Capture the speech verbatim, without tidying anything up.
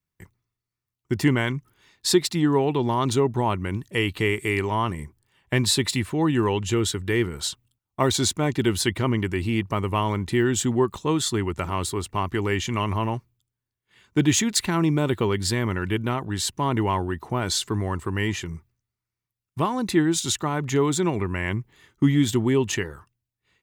The two men, sixty-year-old Alonzo Broadman, a k a. Lonnie, and sixty-four-year-old Joseph Davis, are suspected of succumbing to the heat by the volunteers who work closely with the houseless population on Hunnell. The Deschutes County Medical Examiner did not respond to our requests for more information. Volunteers described Joe as an older man who used a wheelchair.